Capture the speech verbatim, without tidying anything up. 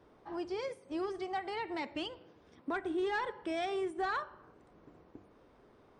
which is used in the direct mapping, but here K is the